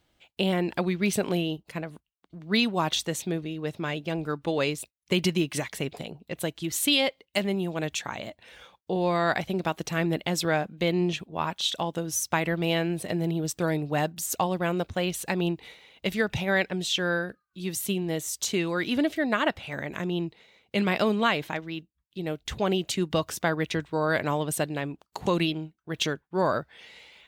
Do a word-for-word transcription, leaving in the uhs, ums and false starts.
And we recently kind of rewatched this movie with my younger boys. They did the exact same thing. It's like you see it and then you want to try it. Or I think about the time that Ezra binge watched all those Spider-Mans and then he was throwing webs all around the place. I mean, if you're a parent, I'm sure you've seen this too. Or even if you're not a parent, I mean, in my own life, I read, you know, twenty-two books by Richard Rohr, and all of a sudden I'm quoting Richard Rohr.